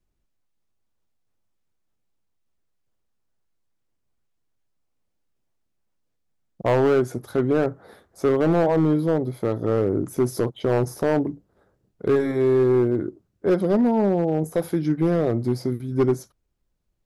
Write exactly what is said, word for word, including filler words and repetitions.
Ah ouais, c'est très bien. C'est vraiment amusant de faire euh, ces sorties ensemble. Et, et vraiment, ça fait du bien de se vider l'esprit.